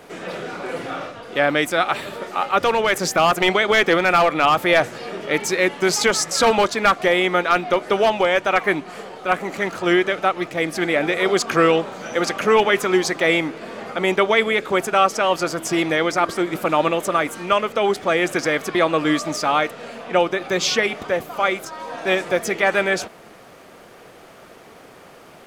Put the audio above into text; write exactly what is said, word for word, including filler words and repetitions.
Yeah, mate, I, I don't know where to start. I mean, we're, we're doing an hour and a half here. It's, it, there's just so much in that game, and, and the, the one word that I can that I can conclude that, that we came to in the end, it, it was cruel. It was a cruel way to lose a game. I mean, the way we acquitted ourselves as a team there was absolutely phenomenal tonight. None of those players deserve to be on the losing side. You know, the, the shape, their fight, the, the togetherness.